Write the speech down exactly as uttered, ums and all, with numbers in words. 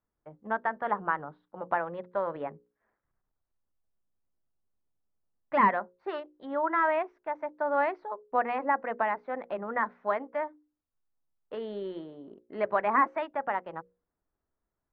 no tanto las manos, como para unir todo bien. Claro, sí, y una vez que haces todo eso, pones la preparación en una fuente y le pones aceite para que no.